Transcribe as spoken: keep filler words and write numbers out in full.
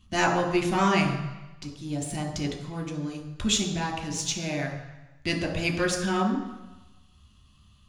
That will be fine, Dickie assented cordially, pushing back his chair. Did the papers come?